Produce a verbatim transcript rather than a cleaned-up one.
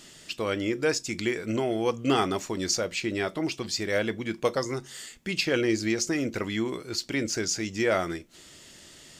что они достигли нового дна на фоне сообщения о том, что в сериале будет показано печально известное интервью с принцессой Дианой.